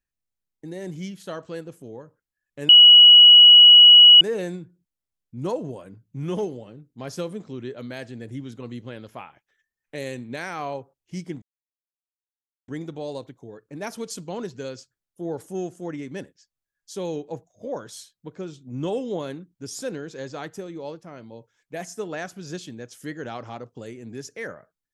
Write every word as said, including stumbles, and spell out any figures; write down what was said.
And then he started playing the four. And then no one, no one, myself included, imagined that he was going to be playing the five. And now he can bring the ball up the court. And that's what Sabonis does for a full forty-eight minutes. So, of course, because no one, the centers, as I tell you all the time, Mo, that's the last position that's figured out how to play in this era.